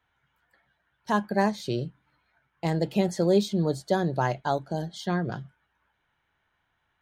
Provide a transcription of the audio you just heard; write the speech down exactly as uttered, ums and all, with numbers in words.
Pakrashi, and the cancellation was done by Alka Sharma.